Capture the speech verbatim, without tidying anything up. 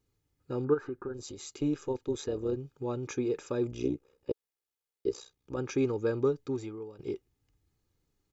Number sequence IS T four two seven one three eight five G and date of birth IS one three November two Zero one eight